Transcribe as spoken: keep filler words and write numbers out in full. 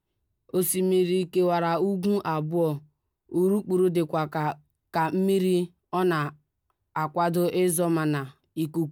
Osimiri kewara ugwu abụọ, urukpuru dịkwa ka ka mmiri ọ na-akwado ịzọ mana ikuku